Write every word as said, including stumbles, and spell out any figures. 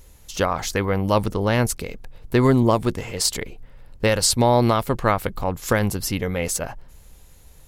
Josh, they were in love with the landscape. They were in love with the history. They had a small not-for-profit called Friends of Cedar Mesa.